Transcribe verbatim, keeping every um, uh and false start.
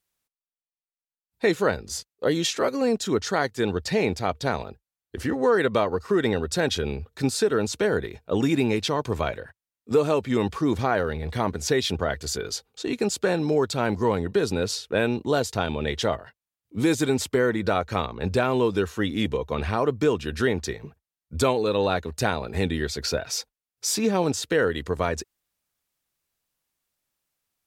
Hey friends, are you struggling to attract and retain top talent? If you're worried about recruiting and retention, consider Insperity, a leading H R provider. They'll help you improve hiring and compensation practices so you can spend more time growing your business and less time on H R. Visit Insperity dot com and download their free ebook on how to build your dream team. Don't let a lack of talent hinder your success. See how Insperity provides